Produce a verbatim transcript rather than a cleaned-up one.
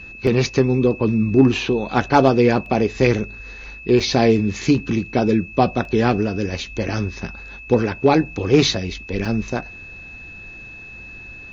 que en este mundo convulso acaba de aparecer esa encíclica del Papa que habla de la esperanza, por la cual, por esa esperanza,